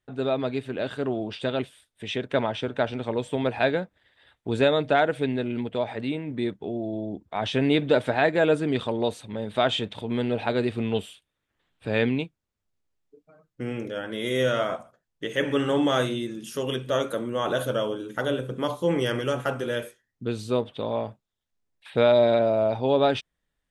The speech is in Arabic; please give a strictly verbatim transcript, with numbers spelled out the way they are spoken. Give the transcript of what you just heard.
لحد بقى ما جه في الاخر واشتغل في شركه مع شركه عشان يخلصوا هم الحاجه. وزي ما انت عارف ان المتوحدين بيبقوا عشان يبدأ في حاجه لازم يخلصها، ما ينفعش تاخد منه الحاجه دي في النص. فاهمني؟ مم، يعني ايه، بيحبوا ان هم الشغل بتاعه يكملوه على الاخر، او الحاجه اللي في دماغهم يعملوها لحد الاخر. بالظبط اه. فهو بقى